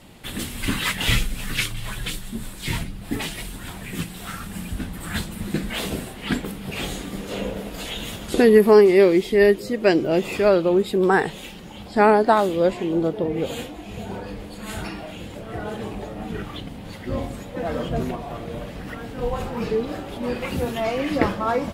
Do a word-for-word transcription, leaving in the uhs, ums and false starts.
这地方也有一些基本的需要的东西卖，加拿大鹅什么的都有。